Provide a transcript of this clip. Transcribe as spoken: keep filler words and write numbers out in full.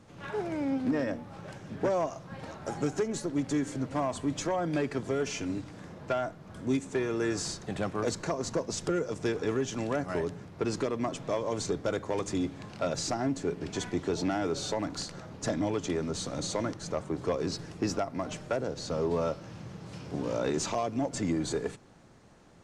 Yeah. Well, the things that we do from the past, we try and make a version that we feel is contemporary. It's got, it's got the spirit of the original record, right. but it's got a much, obviously, a better quality uh, sound to it. Just because now the Sonics technology and the uh, Sonic stuff we've got is is that much better. So uh, uh, it's hard not to use it. If